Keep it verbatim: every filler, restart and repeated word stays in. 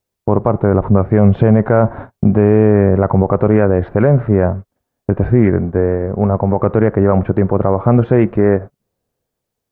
por parte de la Fundación Séneca de la convocatoria de excelencia, es decir, de una convocatoria que lleva mucho tiempo trabajándose y que